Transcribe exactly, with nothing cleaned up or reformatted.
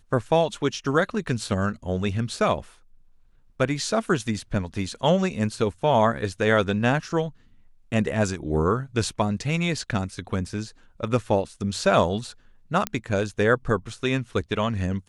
for faults which directly concern only himself. But he suffers these penalties only insofar as they are the natural and, as it were, the spontaneous consequences of the faults themselves, not because they are purposely inflicted on him